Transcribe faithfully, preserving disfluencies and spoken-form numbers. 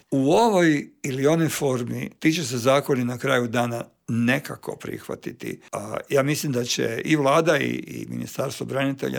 u ovoj ili onoj formi ti će se zakoni na kraju dana nekako prihvatiti. A ja mislim da će i vlada i, i Ministarstvo branitelja